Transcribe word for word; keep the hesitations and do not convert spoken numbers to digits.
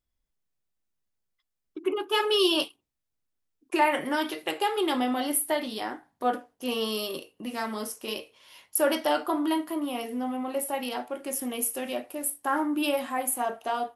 Yo creo que a mí, claro, no, yo creo que a mí no me molestaría porque, digamos que, sobre todo con Blancanieves no me molestaría porque es una historia que es tan vieja y se ha adaptado